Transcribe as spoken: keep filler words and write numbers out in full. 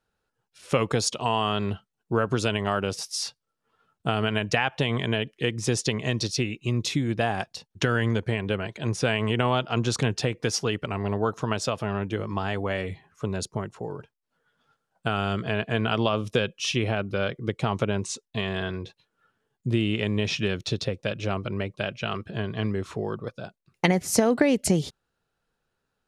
focused on representing artists um, and adapting an existing entity into that during the pandemic and saying, you know what, I'm just going to take this leap and I'm going to work for myself. And I'm going to do it my way from this point forward. Um, and, and I love that she had the the confidence and the initiative to take that jump and make that jump and, and move forward with that. And it's so great to